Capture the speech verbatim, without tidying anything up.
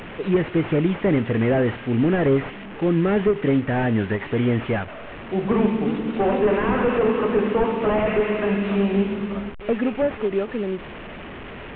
y especialista en enfermedades pulmonares con más de treinta años de experiencia. El grupo, coordinado por el profesor Kleber Santini. El grupo descubrió que la